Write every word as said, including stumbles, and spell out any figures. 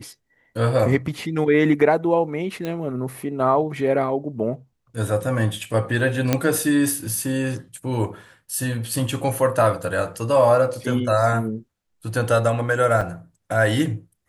Fui Aham. repetindo ele gradualmente, né, mano? No final gera algo bom. Exatamente. Tipo, a pira de nunca se, se, tipo, se sentir confortável, tá ligado? Toda hora tu Sim, tentar, sim. tu tentar dar uma melhorada. Aí.